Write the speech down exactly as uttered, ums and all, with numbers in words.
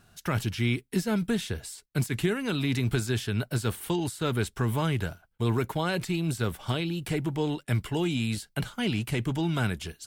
strategy is ambitious, and securing a leading position as a full-service provider will require teams of highly capable employees and highly capable managers.